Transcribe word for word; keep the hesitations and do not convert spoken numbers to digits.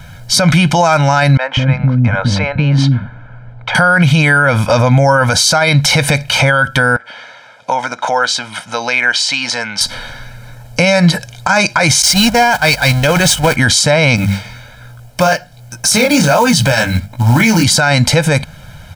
some people online mentioning, you know, Sandy's turn here of, of a more of a scientific character over the course of the later seasons. And I I see that. I, I notice what you're saying. But Sandy's always been really scientific.